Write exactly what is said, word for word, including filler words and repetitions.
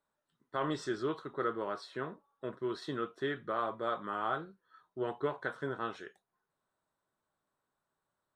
Parmi ses autres collaborations, on peut aussi noter Baaba Maal ou encore Catherine Ringer.